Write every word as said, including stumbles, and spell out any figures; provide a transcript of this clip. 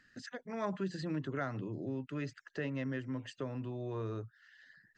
Será que não é um twist assim muito grande? O, o twist que tem é mesmo a questão do,